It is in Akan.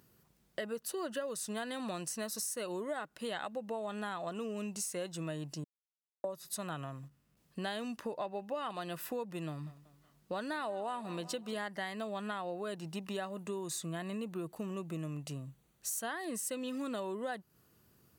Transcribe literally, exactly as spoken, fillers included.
Ebetu odwa wosunyane mmɔntene so sɛ owura pe a abobɔ wɔn a ɔne wɔn di saa adwuma yi din. Ɔtoto na no. Na mpo ɔbobɔ amanyɔfo binom. Wɔn a wɔwɔ ahomegyebea dan ne wɔn a wɔwɔ adidibea hodo osunyane ne brekum no binom din. Saa nsɛm yi hu na owura